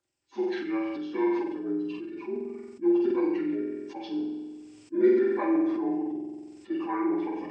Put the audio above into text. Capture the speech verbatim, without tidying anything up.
Faut que tu graves tes stocks, faut que tu mettes tes trucs et tout. Donc t'es pas au Japon, forcément. Mais t'es pas non plus en repos. T'es quand même en train de faire